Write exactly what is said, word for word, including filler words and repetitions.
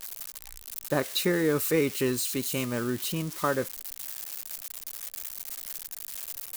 Bacteriophages became a routine part of